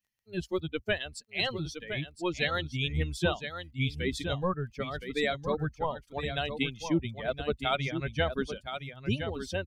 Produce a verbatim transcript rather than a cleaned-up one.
Is for the defense and for the defense was Aaron Dean himself. He's facing a murder charge for the October twelfth, twenty nineteen shooting death of Tatiana Jefferson. Dean was sent